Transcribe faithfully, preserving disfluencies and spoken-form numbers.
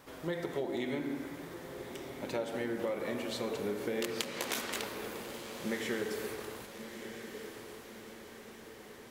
Make the pole even. Attach maybe about an inch or so to the face. Make sure it's